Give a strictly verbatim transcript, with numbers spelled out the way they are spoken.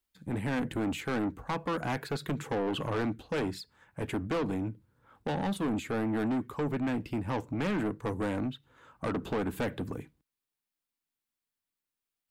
inherent to ensuring proper access controls are in place at your building, while also ensuring your new COVID nineteen health management programs are deployed effectively.